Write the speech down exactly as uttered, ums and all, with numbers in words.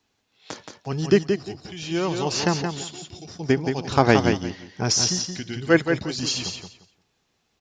Mon idée comprend plusieurs anciens morceaux profondément retravaillés, ainsi que de nouvelles compositions.